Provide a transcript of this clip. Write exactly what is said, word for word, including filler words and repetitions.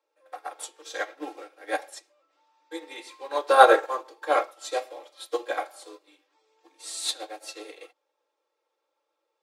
al Super Saiyan Blue, ragazzi. Quindi si può notare quanto cazzo sia forte sto cazzo di Whis, ragazzi.